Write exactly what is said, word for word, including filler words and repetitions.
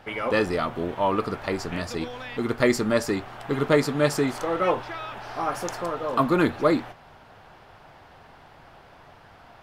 There you go. There's the out ball. Oh, look at the pace of Messi. Look at the pace of Messi. Look at the pace of Messi. Score a goal. Oh, I said score a goal. I'm going to. Wait.